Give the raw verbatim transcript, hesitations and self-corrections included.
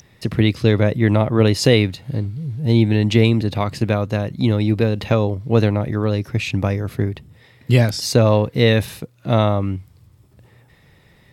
it's pretty clear that you're not really saved. And, and even in James, it talks about that, you know, you'll be able to tell whether or not you're really a Christian by your fruit. Yes. So if, um,